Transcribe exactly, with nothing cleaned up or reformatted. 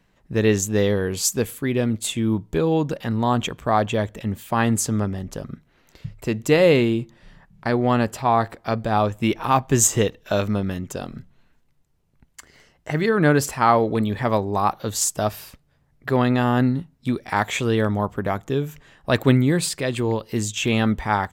That is, there's the freedom to build and launch a project and find some momentum. Today, I want to talk about the opposite of momentum. Have you ever noticed how when you have a lot of stuff going on, you actually are more productive? Like when your schedule is jam-packed